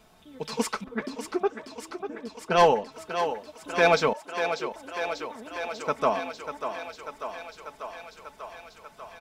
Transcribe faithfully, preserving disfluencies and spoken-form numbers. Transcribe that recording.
お通すくな通すくな通すくな使おう使おう使いましょう使いましょう使いましょう使いましょう使ったわ使ったわ使ったわ使ったわ使ったわ